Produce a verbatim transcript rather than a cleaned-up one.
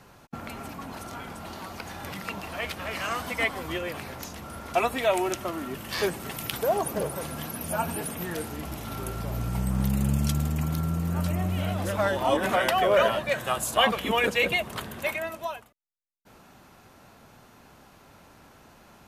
I, I, I don't think I can wheelie on this. I don't think I would if I were you. No! Not just here, dude. You're hard. Oh, You're hard. No, no, no, okay. Michael, you want to take it? Take it on the block.